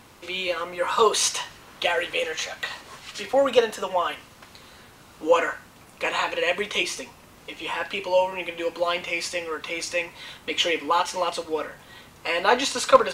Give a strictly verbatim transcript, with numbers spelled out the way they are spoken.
I'm your host, Gary Vaynerchuk. Before we get into the wine, water. Gotta have it at every tasting. If you have people over and you're gonna do a blind tasting or a tasting, make sure you have lots and lots of water. And I just discovered this